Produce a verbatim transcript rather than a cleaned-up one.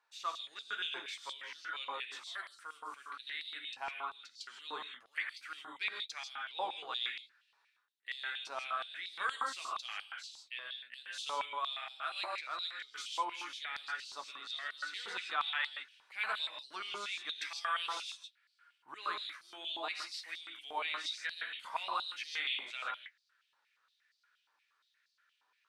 some limited exposure, but it's hard for, for Canadian talent to really break through big time globally and uh, be heard sometimes. And, and so uh, I like I like to expose you guys to some of these artists. Here's a guy, kind of a bluesy guitarist, really cool, nice, clean voice. A guy named Colin James. I like